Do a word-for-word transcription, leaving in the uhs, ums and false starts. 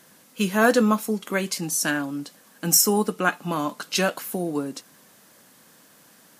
He heard a muffled grating sound and saw the black mark jerk forward.